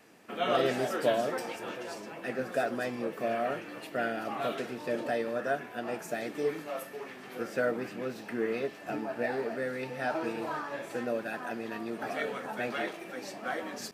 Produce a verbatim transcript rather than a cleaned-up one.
My name is Paul. I just got my new car from Competition Toyota. I'm excited. The service was great. I'm very, very happy to know that I'm in a new car. Thank you.